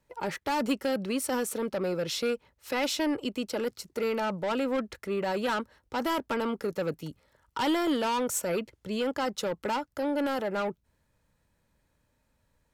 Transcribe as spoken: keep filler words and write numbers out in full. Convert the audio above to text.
अष्टाधिक द्विसहस्रं तमे वर्षे फैशन इति चलच्चित्रेण बालिवुड् क्रीडायां पदार्पणं कृतवती, अल लांग सैड प्रियंका चोपड़ा, कंगना रनौत